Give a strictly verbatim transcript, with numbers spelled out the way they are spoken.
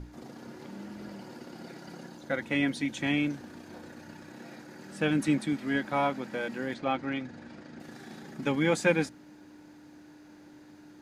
It's got a K M C chain, seventeen tooth rear cog with the Dura-Ace lock ring. The wheel set is